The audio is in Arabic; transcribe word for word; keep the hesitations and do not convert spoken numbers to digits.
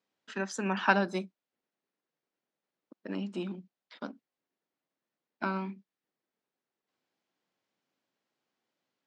في نفس المرحلة دي. ربنا يهديهم. اتفضل. آه.